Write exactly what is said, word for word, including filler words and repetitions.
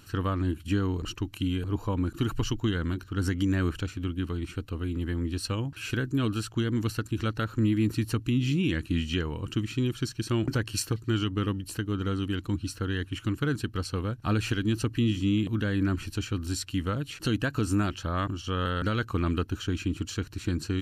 trwanych dzieł sztuki ruchomych, których poszukujemy, które zaginęły w czasie drugiej wojny światowej i nie wiemy gdzie są. Średnio odzyskujemy w ostatnich latach mniej więcej co pięć dni jakieś dzieło. Oczywiście nie wszystkie są tak istotne, żeby robić z tego od razu wielką historię, jakieś konferencje prasowe, ale średnio co pięć dni udaje nam się coś odzyskiwać, co i tak oznacza, że daleko nam do tych sześćdziesięciu trzech tysięcy